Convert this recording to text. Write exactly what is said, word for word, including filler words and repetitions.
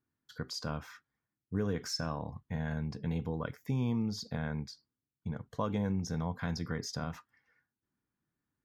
script stuff really excel and enable like themes and, you know, plugins and all kinds of great stuff.